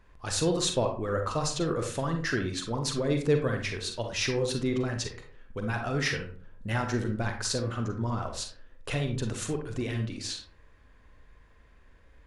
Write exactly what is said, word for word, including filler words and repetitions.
I saw the spot where a cluster of fine trees once waved their branches on the shores of the Atlantic, when that ocean, now driven back seven hundred miles, came to the foot of the Andes.